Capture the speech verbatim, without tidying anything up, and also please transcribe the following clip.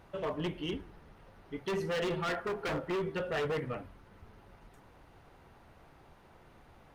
the public key, it is very hard to compute the private one.